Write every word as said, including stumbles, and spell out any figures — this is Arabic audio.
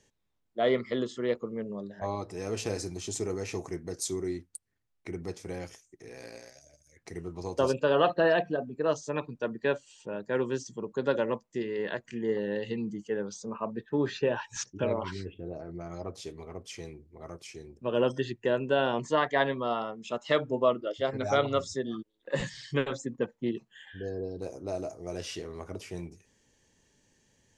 لاي محل سوري ياكل منه ولا حاجه. اه يا باشا، سندوتش سوري يا باشا، وكريبات سوري، كريبات فراخ، آه، كريبات طب بطاطس. انت جربت اي اكل قبل كده؟ اصل انا كنت قبل كده في كايرو فيستيفال وكده، جربت اكل هندي كده بس ما حبيتهوش يعني لا يا الصراحه. باشا، لا ما جربتش، ما جربتش هند، ما جربتش هند. ما جربتش الكلام ده، انصحك يعني ما مش هتحبه برضه عشان احنا لا فاهم لا نفس ال... نفس التفكير. لا لا لا لا لا، بلاش، ما جربتش هند.